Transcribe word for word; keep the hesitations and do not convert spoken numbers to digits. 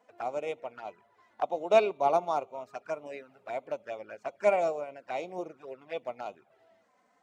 தவறே பண்ணாது. அப்போ உடல் பலமாக இருக்கும். சர்க்கரை நோய் வந்து பயப்பட தேவையில்லை. சர்க்கரை எனக்கு ஐநூறுக்கு ஒன்றுமே பண்ணாது.